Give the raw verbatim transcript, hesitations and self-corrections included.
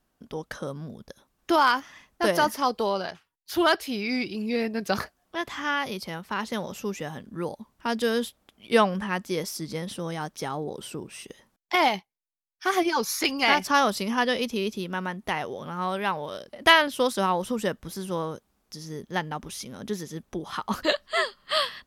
很多科目的。对啊，要教超多的，除了体育音乐那种。因为他以前发现我数学很弱，他就是用他自己的时间说要教我数学。哎、欸，他很有心哎、欸，他超有心，他就一题一题慢慢带我，然后让我。但说实话，我数学不是说就是烂到不行了，就只是不好。